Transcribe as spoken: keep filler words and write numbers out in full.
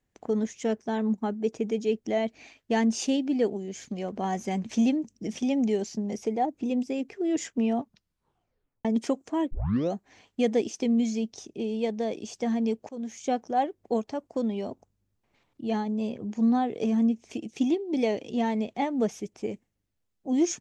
konuşacaklar, muhabbet edecekler. Yani şey bile uyuşmuyor bazen. Film film diyorsun mesela, film zevki uyuşmuyor. Yani çok fark ediyor. Ya da işte müzik, e, ya da işte hani konuşacaklar, ortak konu yok. Yani bunlar, e, hani fi- film bile, yani en basiti uyuşmuyor.